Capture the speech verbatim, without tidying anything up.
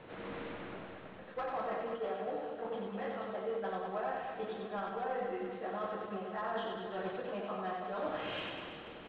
soit contacter P M O pour qu'ils nous mettent sur sa liste d'envoi et qu'ils nous envoient différents petits messages où vous aurez toute l'information.